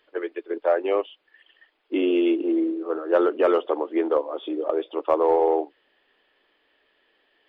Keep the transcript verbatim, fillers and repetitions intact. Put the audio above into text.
hace veinte, treinta años y, y bueno, ya lo, ya lo estamos viendo. Ha sido, ha destrozado